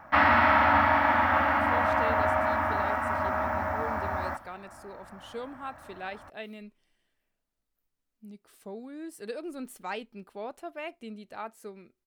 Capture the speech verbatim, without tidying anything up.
vorstellen, dass die vielleicht sich jemanden holen, den man jetzt gar nicht so auf dem Schirm hat. Vielleicht einen Nick Foles oder irgend so einen zweiten Quarterback, den die da zum